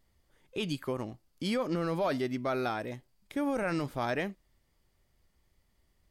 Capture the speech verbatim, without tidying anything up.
e dicono: io non ho voglia di ballare. Che vorranno fare?